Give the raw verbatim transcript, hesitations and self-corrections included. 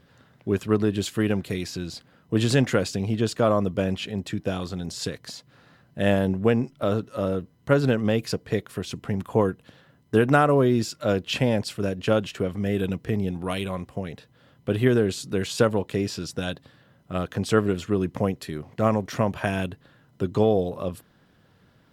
with religious freedom cases, which is interesting. He just got on the bench in two thousand six. And when a, a president makes a pick for Supreme Court, there's not always a chance for that judge to have made an opinion right on point. But here there's there's several cases that uh, conservatives really point to. Donald Trump had the goal of